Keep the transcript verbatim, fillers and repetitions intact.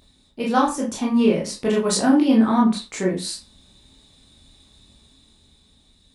It lasted ten years, but it was only an armed truce.